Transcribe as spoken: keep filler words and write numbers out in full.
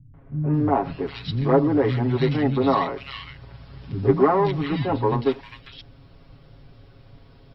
and mastiff, blood relation to the Saint Bernard. The grounds of the temple of the